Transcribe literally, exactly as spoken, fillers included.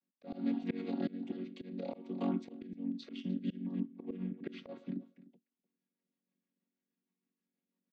Damit wäre eine durchgehende Autobahnverbindung zwischen Wien und Brünn geschaffen.